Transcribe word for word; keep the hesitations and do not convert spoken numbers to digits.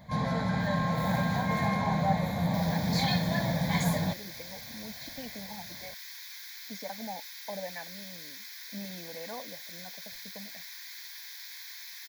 Quisiera como ordenar mi, mi librero y hacer una cosa así como